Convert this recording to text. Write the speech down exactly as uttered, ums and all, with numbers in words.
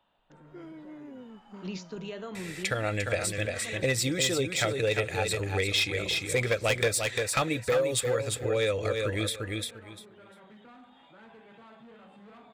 Return on investment, and it's usually calculated as a ratio. Think of it like this: like this. How many barrels worth of oil are produced? produced, produced